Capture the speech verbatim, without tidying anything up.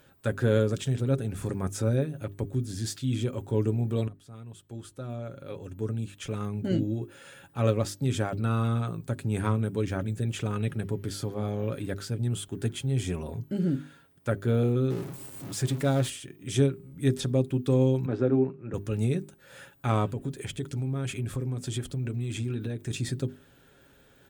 tak začneš hledat informace a pokud zjistíš, že okolo domu bylo napsáno spousta odborných článků, hmm. ale vlastně žádná ta kniha nebo žádný ten článek nepopisoval, jak se v něm skutečně žilo, hmm. tak si říkáš, že je třeba tuto mezeru doplnit a pokud ještě k tomu máš informace, že v tom domě žijí lidé, kteří si to